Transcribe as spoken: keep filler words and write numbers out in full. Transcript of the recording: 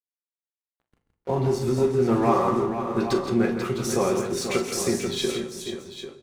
On his visit in Iran, the diplomat criticized the strict censorship.